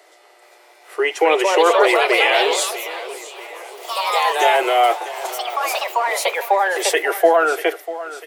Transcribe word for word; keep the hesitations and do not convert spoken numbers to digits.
For each one of the short wave bands, then uh, just hit your four hundred fifty.